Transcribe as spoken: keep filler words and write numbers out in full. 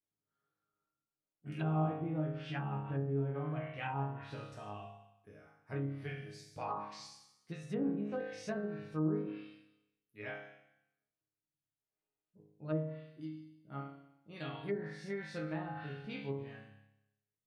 No, I'd be like shocked. I'd be like, oh my god, you're so tall. Yeah. How do you fit in this box? Cause dude, he's like seven three. Yeah. Like, um, you know, here's here's some math that people can.